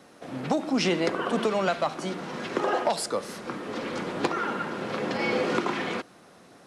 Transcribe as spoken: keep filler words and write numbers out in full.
beaucoup gêné tout au long de la partie, Horskov.